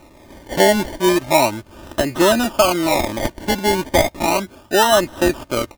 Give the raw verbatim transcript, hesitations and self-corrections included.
Home Sweet Home, and join us online at kidwins dot com or on Facebook